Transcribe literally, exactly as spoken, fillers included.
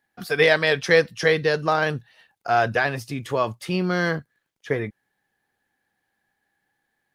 Said, hey, I made a trade at the trade deadline. Uh, Dynasty twelve teamer. Traded